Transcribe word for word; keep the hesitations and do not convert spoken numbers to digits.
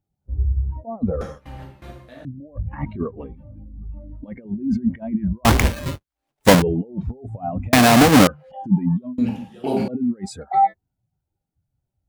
farther, and more accurately, like a laser-guided rocket, from the low-profile Can-Am owner to the young, full-blooded racer.